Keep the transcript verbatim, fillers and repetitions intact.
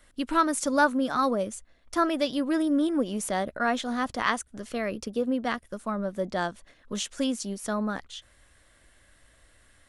You promised to love me always. Tell me that you really mean what you said, or I shall have to ask the fairy to give me back the form of the dove, which pleased you so much."